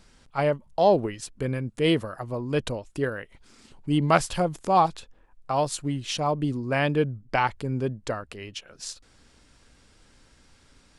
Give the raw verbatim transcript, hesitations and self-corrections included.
I have always been in favor of a little theory. We must have thought, else we shall be landed back in the Dark Ages.